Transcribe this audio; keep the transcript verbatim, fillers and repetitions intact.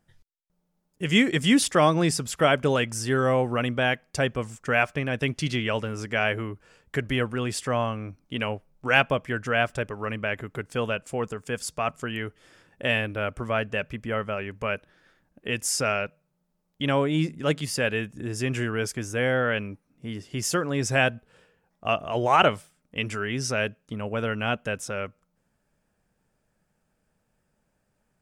If you if you strongly subscribe to like zero running back type of drafting, I think T J Yeldon is a guy who could be a really strong, you know, wrap up your draft type of running back who could fill that fourth or fifth spot for you and uh, provide that P P R value. But it's, uh, you know, he, like you said, it, his injury risk is there, and he he certainly has had a, a lot of injuries. I, you know, whether or not that's a